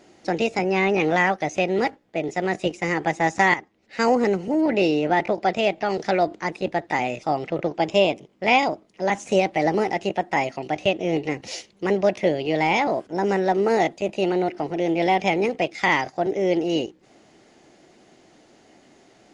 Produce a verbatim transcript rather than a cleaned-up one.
สนธิสัญญาอย่างลาวก็เซ็นหมดเป็นสมาชิกสหประชาชาติเฮาหันฮู้ดีว่าทุกประเทศต้องเคารพอธิปไตยของทุกๆประเทศแล้วรัสเซียไปละเมิดอธิปไตยของประเทศอื่นน่ะมันบ่ถืออยู่แล้วแล้วมันละเมิดสิทธิมนุษย์ของคนอื่นอยู่แล้วแถมยังไปฆ่าคนอื่นอีก